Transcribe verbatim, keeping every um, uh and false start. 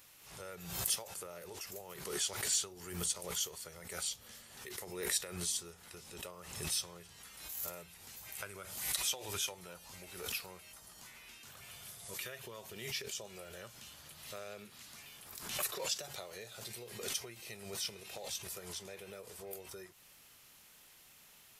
um, top there. It looks white, but it's like a silvery metallic sort of thing, I guess. It probably extends to the, the, the die inside. Um, anyway, solder this on now and we'll give it a try. Okay, well, the new chip's on there now. Um, I've cut a step out here. I did a little bit of tweaking with some of the pots and things, made a note of all of the